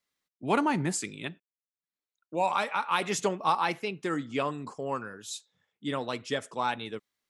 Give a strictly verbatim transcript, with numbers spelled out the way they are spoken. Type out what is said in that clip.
What am I missing, Ian? Well, I I just don't. I think they're young corners, you know, like Jeff Gladney, the